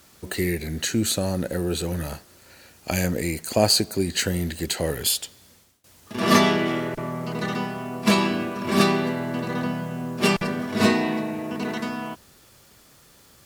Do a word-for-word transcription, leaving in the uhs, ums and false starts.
Located in Tucson, Arizona. I am a classically trained guitarist.